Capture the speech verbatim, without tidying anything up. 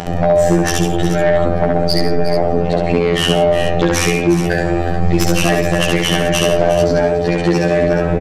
Főstruktúrának a célzáródtakésa többségükben biztonsági festésen is a változás évtizedekben.